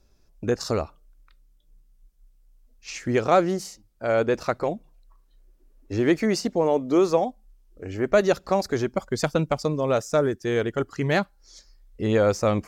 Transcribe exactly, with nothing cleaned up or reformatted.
d'être là. Je suis ravi euh, d'être à Caen. J'ai vécu ici pendant deux ans. Je ne vais pas dire Caen, parce que j'ai peur que certaines personnes dans la salle étaient à l'école primaire. Et euh, ça va me